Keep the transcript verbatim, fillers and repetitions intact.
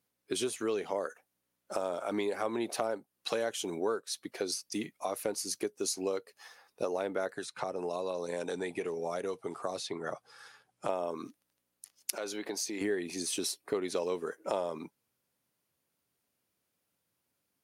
is just really hard. Uh, I mean, how many times play action works because the offenses get this look that linebackers caught in la la land and they get a wide open crossing route. Um, as we can see here, he's just Cody's all over it. Um,